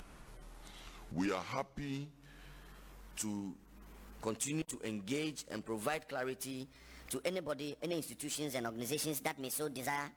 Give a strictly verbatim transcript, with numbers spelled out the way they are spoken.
We are happy to continue to engage and provide clarity to anybody, any institutions and organizations that may so desire